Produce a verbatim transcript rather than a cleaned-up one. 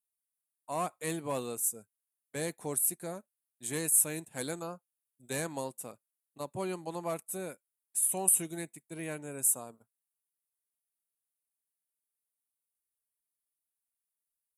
A. Elba Adası, B. Korsika, C. Saint Helena, D. Malta. Napolyon Bonaparte son sürgün ettikleri yer neresi abi?